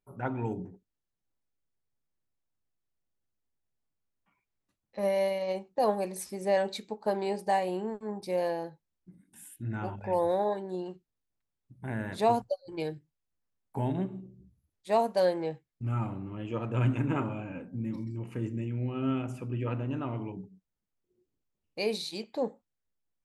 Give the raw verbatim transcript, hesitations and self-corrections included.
da Globo. É, então, eles fizeram tipo Caminhos da Índia, O Não, Clone, é, é, co- Jordânia, como? Jordânia. Não, não é Jordânia, não. É, nem- não fez nenhuma sobre Jordânia, não, a Globo. Egito?